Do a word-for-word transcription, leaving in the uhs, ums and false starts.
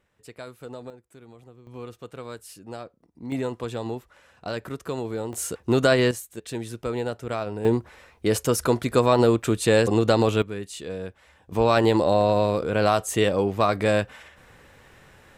Ciekawy fenomen, który można by było rozpatrywać na milion poziomów, ale krótko mówiąc, nuda jest czymś zupełnie naturalnym. Jest to skomplikowane uczucie. Nuda może być wołaniem o relację, o uwagę.